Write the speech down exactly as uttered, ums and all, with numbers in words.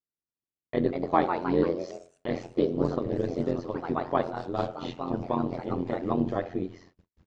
At the quite lit estate, most of the residents occupy quite large compounds and had long driveways.